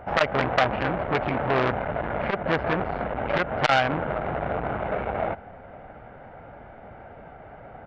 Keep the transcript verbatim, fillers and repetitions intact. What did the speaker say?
cycling functions, which include trip distance, trip time,